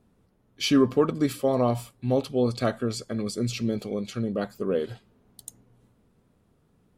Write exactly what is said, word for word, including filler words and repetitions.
She reportedly fought off multiple attackers and was instrumental in turning back the raid.